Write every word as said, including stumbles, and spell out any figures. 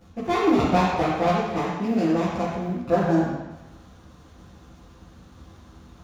If I'm not backed up all the time, you may not have to go home.